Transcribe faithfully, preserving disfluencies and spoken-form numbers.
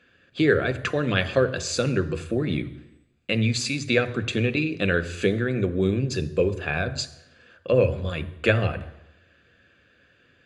Here, I've torn my heart asunder before you, and you seized the opportunity and are fingering the wounds in both halves? Oh my God!